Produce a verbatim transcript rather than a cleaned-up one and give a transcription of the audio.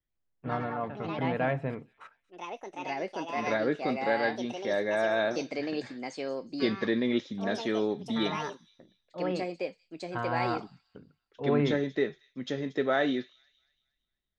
No, no, no, por primera vez en... Grave encontrar, grave encontrar a alguien que haga... Que entrene en el gimnasio bien. Que entrene en el gimnasio bien. Que mucha gente, mucha gente va a ir. Que mucha gente, mucha gente va a ir.